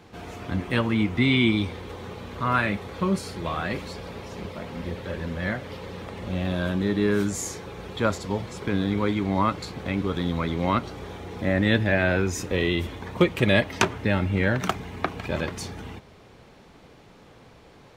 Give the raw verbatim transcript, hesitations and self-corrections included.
an L E D high post light. Let's see if I can get that in there. And it is adjustable, spin it any way you want, angle it any way you want. And it has a quick connect down here. Got it